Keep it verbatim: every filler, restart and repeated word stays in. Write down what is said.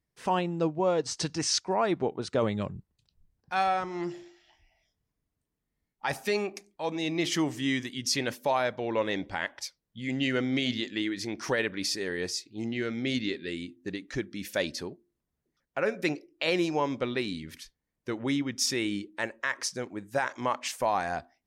find the words to describe what was going on? Um, I think on the initial view that you'd seen a fireball on impact, you knew immediately it was incredibly serious. You knew immediately that it could be fatal. I don't think anyone believed that we would see an accident with that much fire